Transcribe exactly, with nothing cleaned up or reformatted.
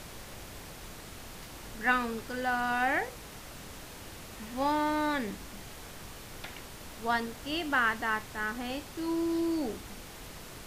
brown color one, one के बाद आता है two,